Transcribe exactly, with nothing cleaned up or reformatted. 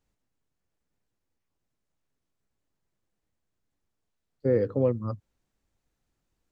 Sí, es como el más.